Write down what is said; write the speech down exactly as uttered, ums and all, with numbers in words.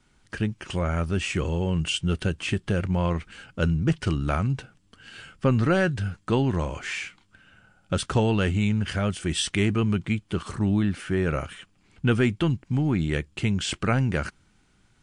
Crincladd y Siones nut a Chittermore yn Mittelland, van red Golrosh, as call a heen gouds ve skebel me giet de groeil verach, ne ve dunt moei e King Sprangach,